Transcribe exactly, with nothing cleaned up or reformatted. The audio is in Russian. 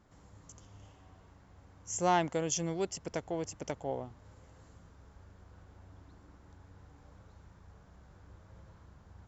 slime короче ну вот типа такого типа такого